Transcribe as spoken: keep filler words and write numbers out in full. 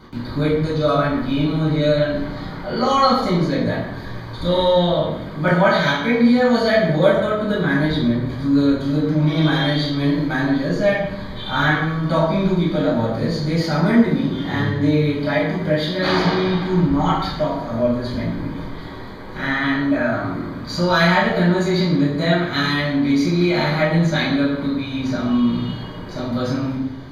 quit the job and came over here, and a lot of things like that. So, but what happened here was that word got to the management, to the to the Pune management managers, that I'm talking to people about this. They summoned me and they tried to pressurize me to not talk about this frankly. And um, so I had a conversation with them, and basically I hadn't signed up to be some some person